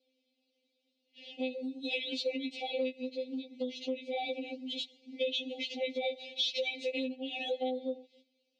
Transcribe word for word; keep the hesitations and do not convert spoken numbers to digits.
Ladies on the tower, but then those twenty-five, and I'm just mentioning those twenty-five strands again, whatever.